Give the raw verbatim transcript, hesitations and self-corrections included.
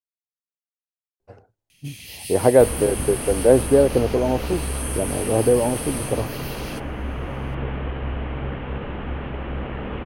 هي حاجة ت ت تندهش بيها لكن هتبقى مبسوط، يعني الواحد هيبقى مبسوط بصراحة.